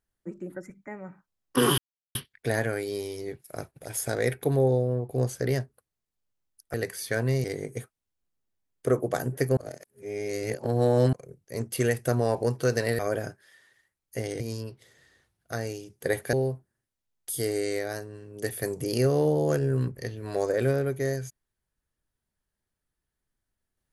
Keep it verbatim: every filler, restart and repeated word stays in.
distintos sistemas. Claro, y a, a saber cómo, cómo sería. Elecciones, eh, es preocupante. Como, eh, oh, en Chile estamos a punto de tener ahora, eh, y hay tres candidatos que han defendido el, el modelo de lo que es